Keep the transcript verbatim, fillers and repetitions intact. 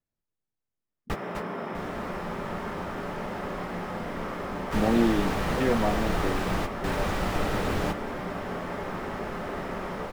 Muy, muy humano.